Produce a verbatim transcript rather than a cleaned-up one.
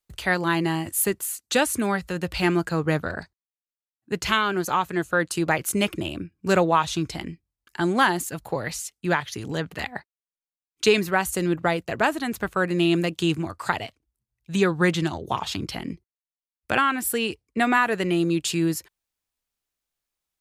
Carolina sits just north of the Pamlico River. The town was often referred to by its nickname, Little Washington, unless, of course, you actually lived there. James Reston would write that residents preferred a name that gave more credit, the original Washington. But honestly, no matter the name you choose,